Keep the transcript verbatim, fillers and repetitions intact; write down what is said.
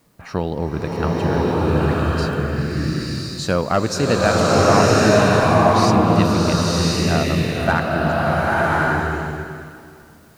natural over-the-counter. So I would say that that's probably the most significant uh, factor.